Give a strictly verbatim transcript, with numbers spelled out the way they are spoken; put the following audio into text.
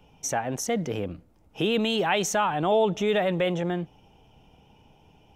and said to him, Hear me, Asa, and all Judah and Benjamin.